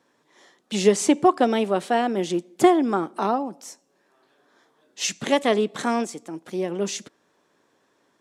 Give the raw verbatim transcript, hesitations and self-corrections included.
Puis je ne sais pas comment il va faire, mais j'ai tellement hâte. Je suis prête à les prendre, ces temps de prière-là. Je suis